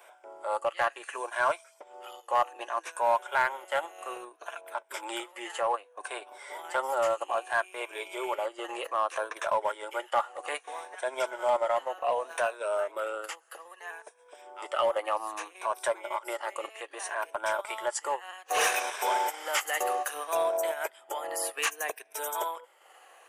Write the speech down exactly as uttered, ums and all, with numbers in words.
còn ta bị luôn hói còn mình ăn thì co khang trắng cứ đặt nghi vì chơi ok chẳng các bạn tham pe về du là dương nghĩa mà từ video bảo dương bên to ok chẳng nhom ngò mà nó một ôn từ mờ video để nhom thọt chân nó nên thay con phiền biết sao mà nào ok let's go.